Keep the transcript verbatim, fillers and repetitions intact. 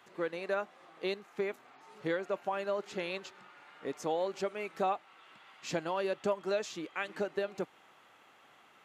Grenada in fifth. Here's the final change. It's all Jamaica. Shania Douglas, she anchored them to